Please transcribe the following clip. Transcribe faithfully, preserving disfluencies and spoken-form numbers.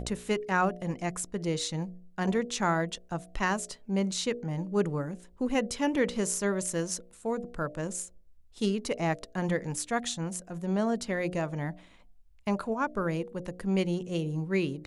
to fit out an expedition under charge of past Midshipman Woodworth, who had tendered his services for the purpose, he to act under instructions of the military governor and cooperate with the committee aiding Reed.